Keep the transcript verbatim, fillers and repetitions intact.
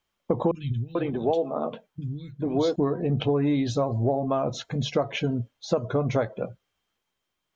According to, according to Walmart, the workers were employees of Walmart's construction subcontractor.